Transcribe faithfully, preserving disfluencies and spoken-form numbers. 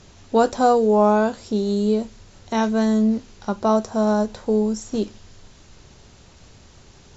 What were he even about to say?